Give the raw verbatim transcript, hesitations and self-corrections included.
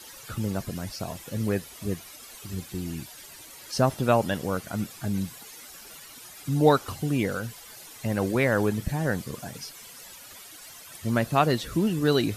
coming up in myself. And with with with the self-development work, I'm I'm more clear and aware when the patterns arise. And my thought is, who's really